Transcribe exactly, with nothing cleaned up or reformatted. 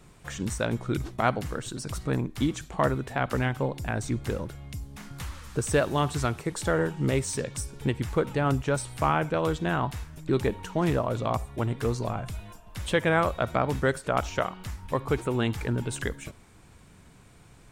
that include Bible verses explaining each part of the tabernacle as you build. The set launches on Kickstarter May sixth, and if you put down just five dollars now, you'll get twenty dollars off when it goes live. Check it out at bible bricks dot shop or click the link in the description.